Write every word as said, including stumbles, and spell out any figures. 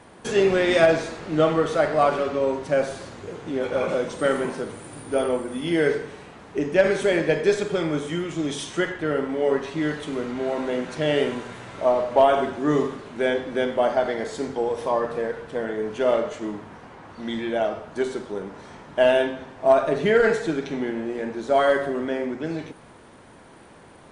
Interestingly, as a number of psychological tests, you know, uh, experiments have done over the years, it demonstrated that discipline was usually stricter and more adhered to and more maintained uh, by the group than, than by having a simple authoritarian judge who meted out discipline. And uh, adherence to the community and desire to remain within the community